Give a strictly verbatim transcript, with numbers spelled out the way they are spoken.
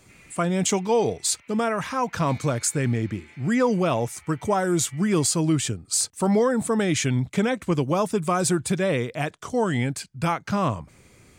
Financial goals, no matter how complex they may be. Real wealth requires real solutions. For more information, connect with a wealth advisor today at Corient dot com.